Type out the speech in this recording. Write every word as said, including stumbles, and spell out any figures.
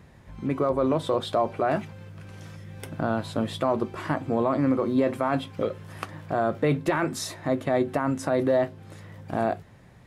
Miguel Veloso style player. Uh, so style of the pack more like. And then we've got Jedvaj, uh, Big Dance, aka Dante there. Uh,